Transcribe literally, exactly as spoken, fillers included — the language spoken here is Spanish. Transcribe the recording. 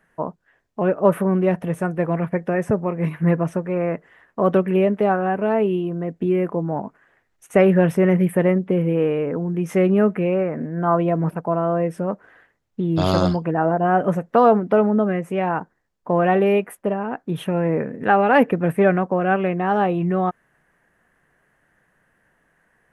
Hoy, hoy fue un día estresante con respecto a eso porque me pasó que otro cliente agarra y me pide como seis versiones diferentes de un diseño que no habíamos acordado de eso. Y yo Ah, como que la verdad, o sea, todo, todo el mundo me decía cobrarle extra y yo eh, la verdad es que prefiero no cobrarle nada y no